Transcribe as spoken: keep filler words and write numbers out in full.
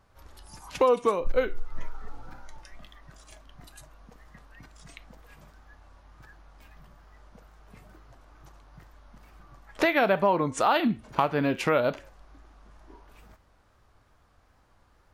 Pasa, eh. Digga, der baut uns ein. Hat er eine Trap?